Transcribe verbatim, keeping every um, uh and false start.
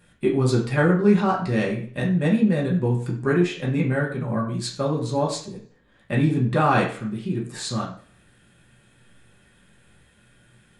It was a terribly hot day, and many men in both the British and the American armies fell exhausted and even died from the heat of the sun.